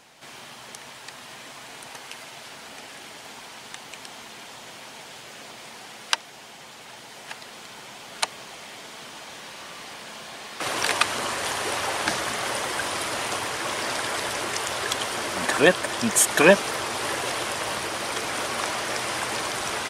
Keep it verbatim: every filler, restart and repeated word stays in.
Strip, strip.